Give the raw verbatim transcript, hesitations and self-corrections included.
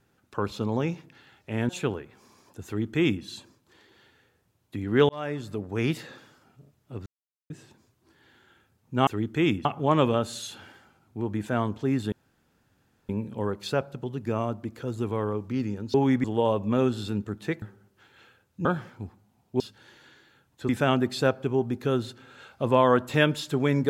personally and socially, the three P's. Do you realize the weight of the truth? Not three P's. Not one of us will be found pleasing or acceptable to God because of our obedience. Will we be the law of Moses in particular? Nor will to be found acceptable because of our attempts to win